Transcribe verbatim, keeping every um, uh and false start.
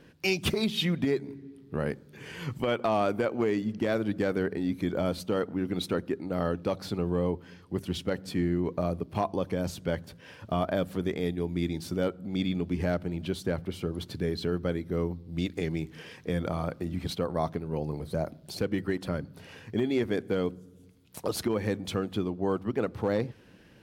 in case you didn't, right? But uh, that way you gather together and you could uh, start, we were going to start getting our ducks in a row with respect to uh, the potluck aspect uh, for the annual meeting. So that meeting will be happening just after service today. So everybody go meet Amy and, uh, and you can start rocking and rolling with that. So that'd be a great time. In any event, though, let's go ahead and turn to the Word. We're going to pray.